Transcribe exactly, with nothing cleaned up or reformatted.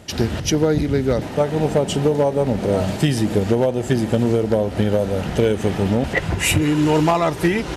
Ceva ilegal. Dacă nu face dovadă, nu prea. Fizică, dovadă fizică, nu verbal prin radar. Trebuie făcut, nu? Și normal ar fi